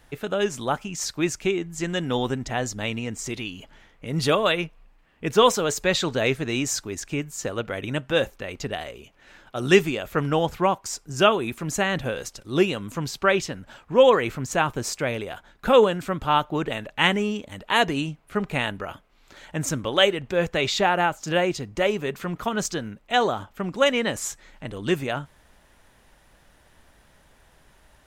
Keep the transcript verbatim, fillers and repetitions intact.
For those lucky Squiz kids in the northern Tasmanian city. Enjoy! It's also a special day for these Squiz kids celebrating a birthday today. Olivia from North Rocks, Zoe from Sandhurst, Liam from Sprayton, Rory from South Australia, Cohen from Parkwood, and Annie and Abby from Canberra. And some belated birthday shout-outs today to David from Coniston, Ella from Glen Innes, and Olivia